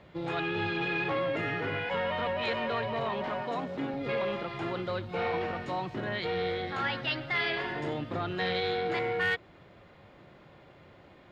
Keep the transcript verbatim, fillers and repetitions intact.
วนตระเกียนโดยบองตระกองสวนตระกวนโดยบองตระกองเสรีคอยเจงเตยโอมปรณี